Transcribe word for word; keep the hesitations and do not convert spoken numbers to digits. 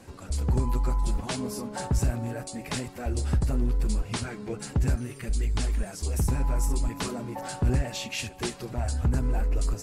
A gondokat meghalmozom, az elmélet még helytálló. Tanultam a hibákból, de emléked még megrázó. Ezt elvázolom majd valamit, ha leesik se tétován. Ha nem látlak az